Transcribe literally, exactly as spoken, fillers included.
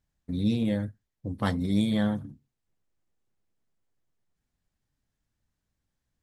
Compañía, compañía.